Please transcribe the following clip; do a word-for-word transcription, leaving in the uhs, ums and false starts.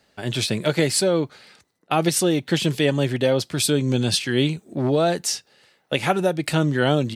Interesting. Okay, so obviously a Christian family, if your dad was pursuing ministry, what, like, how did that become your own?